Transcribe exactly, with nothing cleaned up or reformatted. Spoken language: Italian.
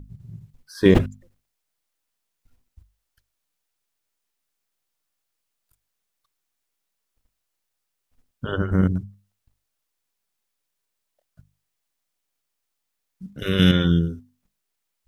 Sì, mhm. Mm.